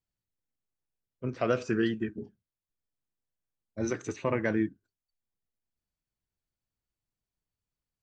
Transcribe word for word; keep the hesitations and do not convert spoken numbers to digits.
كنت حذفت بإيدي. عايزك تتفرج عليه.